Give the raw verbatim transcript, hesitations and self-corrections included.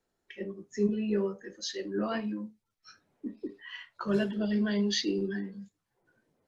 כן, רוצים להיות איפה שהם לא היו. כל הדברים האנושיים האלה.